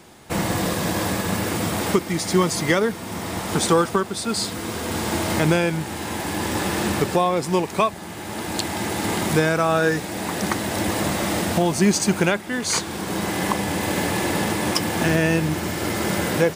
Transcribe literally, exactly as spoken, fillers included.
put these two ones together for storage purposes. And then the plow has a little cup that I holds these two connectors, and that's